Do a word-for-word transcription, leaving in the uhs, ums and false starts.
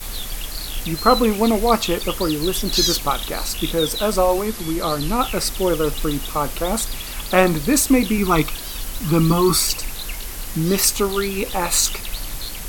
You probably want to watch it before you listen to this podcast, because as always, we are not a spoiler-free podcast, and this may be like the most mystery-esque